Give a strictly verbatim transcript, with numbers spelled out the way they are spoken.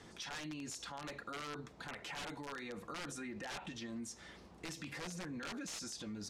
Chinese tonic herb kind of category of herbs, the adaptogens, is because their nervous system is